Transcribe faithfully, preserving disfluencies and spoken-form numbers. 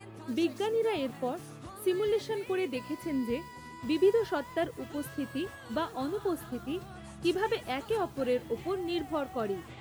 বিজ্ঞানীরা এরপর সিমুলেশন করে দেখেছেন যে বিবিধ সত্তার উপস্থিতি বা অনুপস্থিতি কিভাবে একে অপরের ওপর নির্ভর করে।